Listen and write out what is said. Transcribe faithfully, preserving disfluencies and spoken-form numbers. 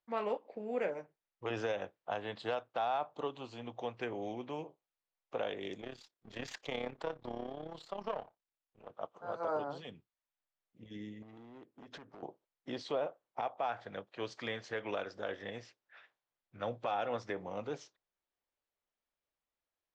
Uma loucura. Pois é, a gente já está produzindo conteúdo para eles de esquenta do São João. Já está já tá Aham. produzindo. E, e, tipo, isso é a parte, né? Porque os clientes regulares da agência não param as demandas